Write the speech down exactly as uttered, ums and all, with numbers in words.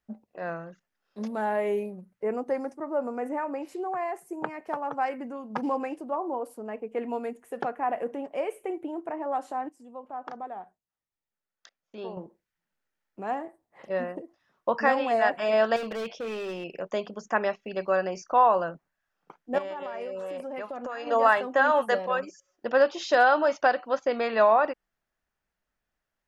É. Mas eu não tenho muito problema. Mas realmente não é assim aquela vibe do, do momento do almoço, né? Que é aquele momento que você fala, cara, eu tenho esse tempinho para relaxar antes de voltar a trabalhar. Sim. Pô, né? É. Ô, Não Karina, é. é, eu lembrei que eu tenho que buscar minha filha agora na escola. Não, vai lá, eu É, preciso eu tô retornar a indo lá ligação que me então, fizeram. depois, depois eu te chamo, espero que você melhore.